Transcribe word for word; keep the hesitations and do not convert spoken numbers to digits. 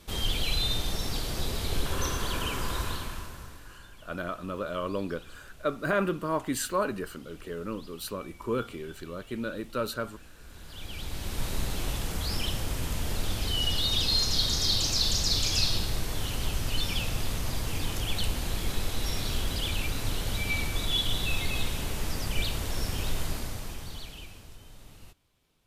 An hour, another hour longer. Um, Hampden Park is slightly different though, Kieran, or slightly quirkier if you like, in that it does have...